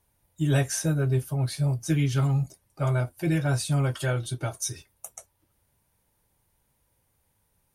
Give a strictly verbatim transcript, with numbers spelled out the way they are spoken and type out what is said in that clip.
Il accède à des fonctions dirigeantes dans la fédération locale du parti.